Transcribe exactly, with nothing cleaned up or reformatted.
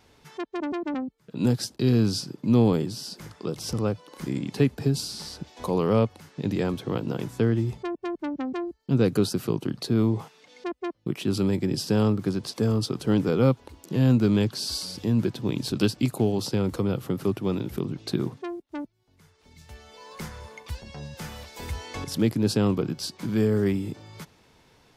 Next is noise. Let's select the take piss, color up, and the amps around nine thirty. And that goes to filter two, which doesn't make any sound because it's down, so turn that up. And the mix in between. So there's equal sound coming out from filter one and filter two. It's making the sound, but it's very